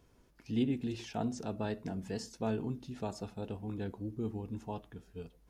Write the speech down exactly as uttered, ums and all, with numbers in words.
Lediglich Schanzarbeiten am Westwall und die Wasserförderung der Grube wurden fortgeführt.